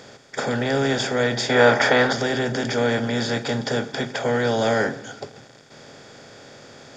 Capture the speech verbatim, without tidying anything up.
Cornelius writes, "You have translated the joy of music into pictorial art."